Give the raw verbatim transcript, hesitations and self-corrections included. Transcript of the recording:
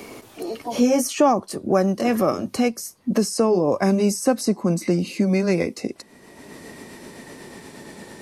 He is shocked when Devon takes the solo and is subsequently humiliated.